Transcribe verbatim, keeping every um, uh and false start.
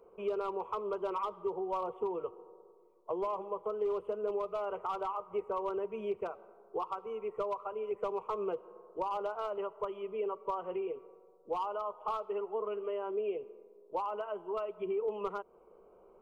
نبينا محمدا عبده ورسوله. اللهم صل وسلم وبارك على عبدك ونبيك وحبيبك وخليلك محمد وعلى آله الطيبين الطاهرين وعلى أصحابه الغر الميامين وعلى أزواجه أمهات